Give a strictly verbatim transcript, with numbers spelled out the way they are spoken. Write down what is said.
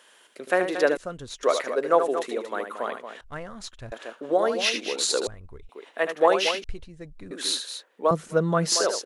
Confounded and thunderstruck at the novelty of my crime, I asked her why she was so angry, and why she pitied the goose rather than myself.